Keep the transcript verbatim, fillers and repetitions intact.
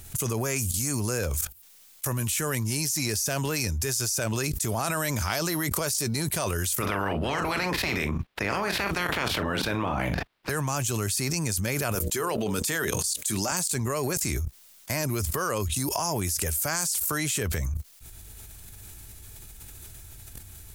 for the way you live. From ensuring easy assembly and disassembly to honoring highly requested new colors for their award-winning seating, they always have their customers in mind. Their modular seating is made out of durable materials to last and grow with you. And with Burrow, you always get fast, free shipping.